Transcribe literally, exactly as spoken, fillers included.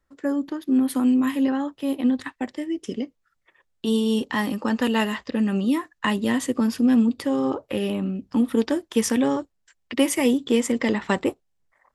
productos no son más elevados que en otras partes de Chile. Y ah, en cuanto a la gastronomía, allá se consume mucho em, un fruto que solo crece ahí, que es el calafate.